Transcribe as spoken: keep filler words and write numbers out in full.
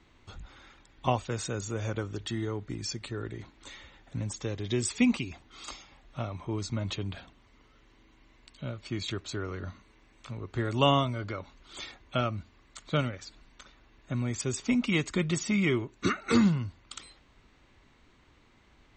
office as the head of the G O B security. And instead it is Finky, um, who was mentioned a few strips earlier, who appeared long ago. Um, so anyways, Emily says, Finky, it's good to see you.